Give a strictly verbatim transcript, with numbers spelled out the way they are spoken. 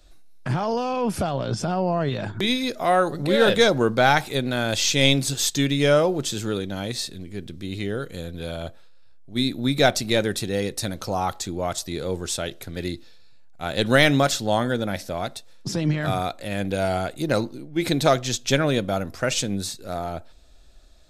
Hello, fellas. How are you? We are we are good. We're back in uh, Shane's studio, which is really nice and good to be here. And uh, we we got together today at ten o'clock to watch the Oversight Committee. Uh, it ran much longer than I thought. Same here. Uh, and, uh, you know, we can talk just generally about impressions. Uh,